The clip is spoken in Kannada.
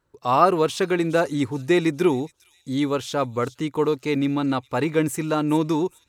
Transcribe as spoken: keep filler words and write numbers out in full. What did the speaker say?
ಆರ್ ವರ್ಷಗಳಿಂದ ಈ ಹುದ್ದೆಲಿದ್ರೂ ಈ ವರ್ಷ ಬಡ್ತಿ ಕೊಡೋಕೆ ನಿಮ್ಮನ್ನ ಪರಿಗಣ್ಸಿಲ್ಲ ಅನ್ನೋದು